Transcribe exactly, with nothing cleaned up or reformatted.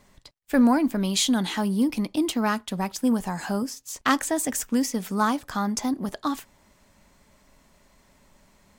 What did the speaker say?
For more information on how you can interact directly with our hosts, access exclusive live content with off